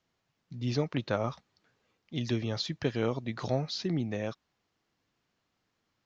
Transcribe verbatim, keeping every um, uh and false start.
Dix ans plus tard, il devient supérieur du grand séminaire.